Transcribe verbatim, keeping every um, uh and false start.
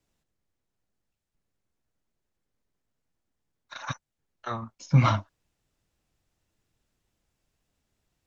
啊，是吗？